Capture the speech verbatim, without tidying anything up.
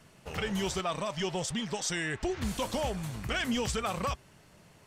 Premios de la Radio dos mil doce punto com. Premios de la Radio.